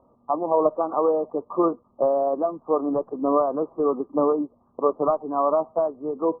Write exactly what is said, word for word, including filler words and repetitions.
هەموو هەوڵەکان ئەوەیە کە کورد لەم فۆرمیلەکردنەوە لەو شێوەگرتنەوەی ڕۆژهەڵاتی ناوەڕاستە جێگە